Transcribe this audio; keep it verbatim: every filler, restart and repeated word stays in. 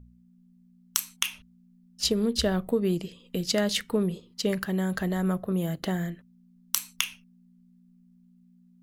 Kimu kyakubiri ekya kikumi kyenkanankana amakumi ataano.